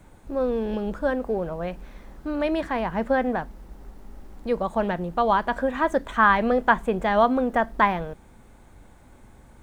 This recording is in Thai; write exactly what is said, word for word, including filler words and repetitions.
มึงมึงเพื่อนกูนะเว้ยไม่มีใครอยากให้เพื่อนแบบอยู่กับคนแบบนี้ปะวะแต่คือถ้าสุดท้ายมึงตัดสินใจว่ามึงจะแต่ง